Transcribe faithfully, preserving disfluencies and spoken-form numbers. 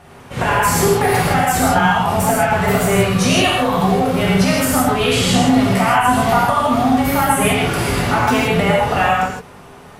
Prato super tradicional, você vai poder fazer o dia do hambúrguer, o dia do sanduíche, junto em casa, juntar todo mundo e fazer aquele belo prato.